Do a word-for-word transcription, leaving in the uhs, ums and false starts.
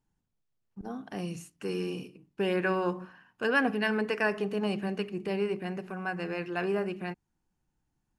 ¿no? Este, pero, pues bueno, finalmente cada quien tiene diferente criterio y diferente forma de ver la vida, diferente.